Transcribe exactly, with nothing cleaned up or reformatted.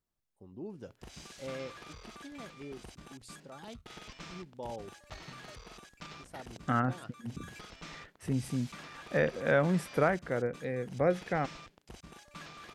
com dúvida, é o que tem a ver o strike e o ball? Você sabe? Ah, sim. Sim, sim. É, é um strike, cara, é basicamente